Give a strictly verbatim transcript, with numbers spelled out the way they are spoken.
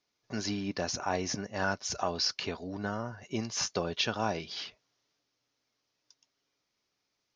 sie das Eisenerz aus Kiruna ins Deutsche Reich.